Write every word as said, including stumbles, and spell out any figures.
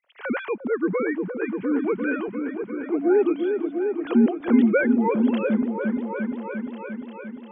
Everybody, what now? The world is coming back online.